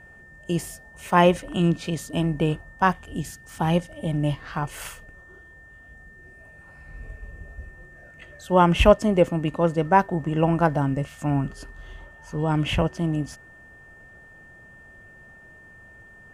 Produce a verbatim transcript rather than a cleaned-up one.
is five inches and the back is five and a half. So I'm shortening the front because the back will be longer than the front, so I'm shortening it.